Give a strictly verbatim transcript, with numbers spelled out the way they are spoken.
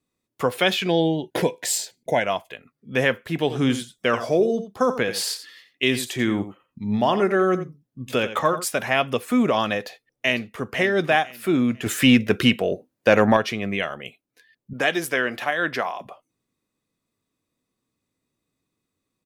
professional cooks quite often. They have people whose their whole purpose is to monitor the carts that have the food on it and prepare that food to feed the people that are marching in the army. That is their entire job.